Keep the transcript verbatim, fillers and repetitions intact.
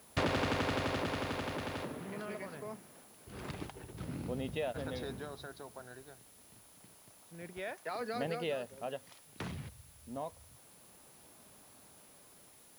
वो नीचे आते हैं छेद जो साइड से ओपन है ठीक है नेट किया है जाओ जाओ मैंने किया है आजा नॉक